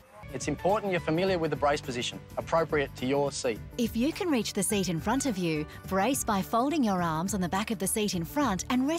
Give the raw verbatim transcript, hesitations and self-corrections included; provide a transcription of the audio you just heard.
It's important you're familiar with the brace position, appropriate to your seat. If you can reach the seat in front of you, brace by folding your arms on the back of the seat in front and rest